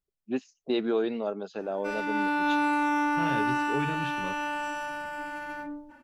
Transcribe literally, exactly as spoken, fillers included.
Risk diye bir oyun var mesela, oynadın mı hiç? Ha, risk oynamıştım.